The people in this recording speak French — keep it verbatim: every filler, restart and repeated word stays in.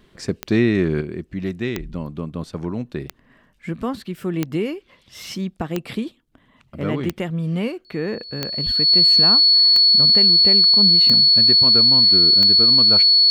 Accepter euh, et puis l'aider dans, dans, dans sa volonté. Je pense qu'il faut l'aider si, par écrit, ah ben elle a oui. déterminé qu'elle euh, souhaitait cela dans telle ou telle condition. Indépendamment de, indépendamment de l'âge.